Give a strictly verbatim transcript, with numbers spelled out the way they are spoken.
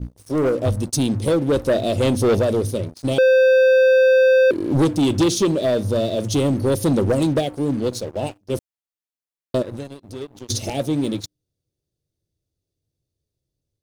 floor of the team, paired with a, a handful of other things. Now, with the addition of, uh, of J M Griffin, the running back room looks a lot different uh, than it did just having an